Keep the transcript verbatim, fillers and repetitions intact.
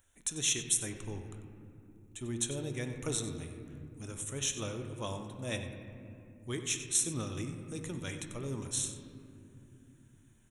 to the ships they pulled, to return again presently with a fresh load of armed men, which similarly they conveyed to Palomas.